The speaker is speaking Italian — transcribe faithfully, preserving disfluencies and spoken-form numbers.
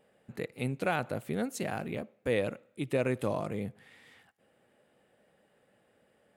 entrata finanziaria per i territori.